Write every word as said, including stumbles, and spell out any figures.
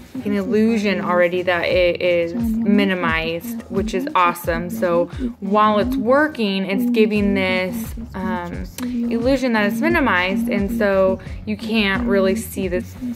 an illusion already that it is minimized, which is awesome. So while it's working, it's giving this um, illusion that it's minimized, and so you can't really see this